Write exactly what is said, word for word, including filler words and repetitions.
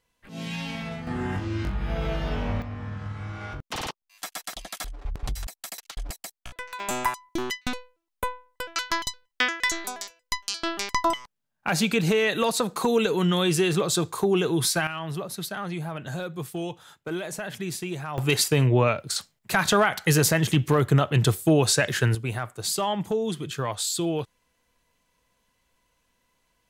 As you could hear, lots of cool little noises, lots of cool little sounds, lots of sounds you haven't heard before, but let's actually see how this thing works. Cataract is essentially broken up into four sections. We have the samples, which are our source.